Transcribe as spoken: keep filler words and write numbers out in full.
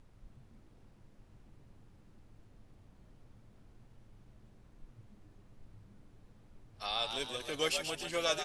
Ah, LeBlanc, eu gosto muito de jogar de